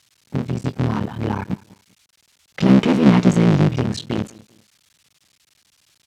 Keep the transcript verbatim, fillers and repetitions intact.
und wie Signalanlagen. Klein Kevin hatte sein Lieblingsspiel.